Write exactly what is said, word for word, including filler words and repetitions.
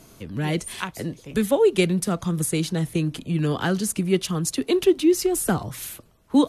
right? Yes, absolutely. And before we get into our conversation, I think, you know, I'll just give you a chance to introduce yourself. Who